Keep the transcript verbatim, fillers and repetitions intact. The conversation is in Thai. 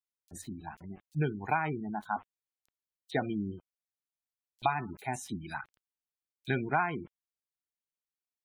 สี่หลังเนี่ยหนึ่งไร่เนี่ยนะครับจะมีบ้านอยู่แค่สี่หลังหนึ่งไร่